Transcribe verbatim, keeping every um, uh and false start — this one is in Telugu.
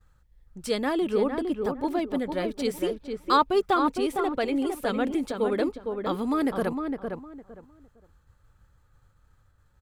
జనాలు రోడ్డుకి తప్పు వైపున డ్రైవ్ చేసి, ఆపై తాము చేసిన పనిని సమర్థించుకోవడం అవమానకరం.